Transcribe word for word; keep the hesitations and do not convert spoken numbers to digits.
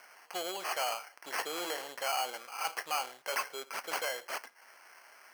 Purusha, die Seele hinter allem, Atman, das höchste Selbst.